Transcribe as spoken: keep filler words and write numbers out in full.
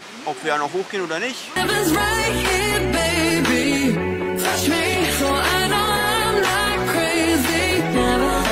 ob wir noch hochgehen oder nicht.